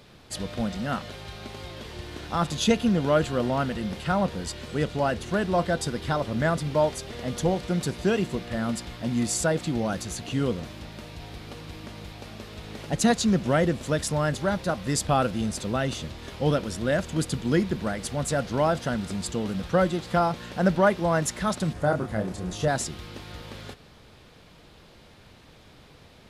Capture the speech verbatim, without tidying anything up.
were pointing up. After checking the rotor alignment in the calipers, we applied thread locker to the caliper mounting bolts and torqued them to thirty foot-pounds and used safety wire to secure them. Attaching the braided flex lines wrapped up this part of the installation. All that was left was to bleed the brakes once our drivetrain was installed in the project car and the brake lines custom fabricated to the chassis.